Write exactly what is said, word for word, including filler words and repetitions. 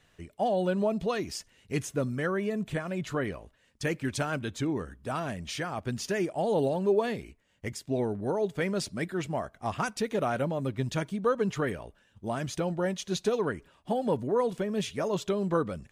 All in one place. It's the Marion County Trail. Take your time to tour, dine, shop, and stay all along the way. Explore world-famous Maker's Mark, a hot ticket item on the Kentucky Bourbon Trail. Limestone Branch Distillery, home of world-famous Yellowstone bourbon.